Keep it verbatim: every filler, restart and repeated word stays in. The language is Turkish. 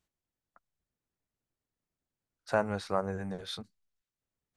Sen mesela ne dinliyorsun?